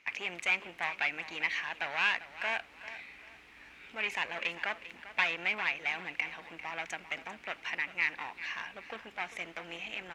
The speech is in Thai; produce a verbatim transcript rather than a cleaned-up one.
ที่เอ็มแจ้งคุณปอไปเมื่อกี้นะคะแต่ว่าก็บริษัทเราเองก็ไปไม่ไหวแล้วเหมือนกันค่ะคุณปอเราจำเป็นต้องปลดพนักงานออกค่ะรบกวนคุณปอเซ็นตรงนี้ให้เอ็ม